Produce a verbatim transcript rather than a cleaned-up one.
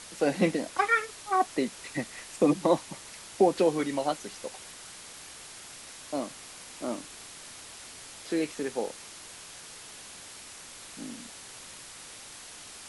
それで、あーって言って、その、包丁を振り回す人。うん。うん。襲撃する方。うん。